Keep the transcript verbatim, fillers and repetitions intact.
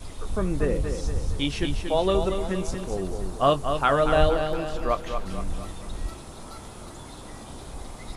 From this, he should follow the principle of parallel construction.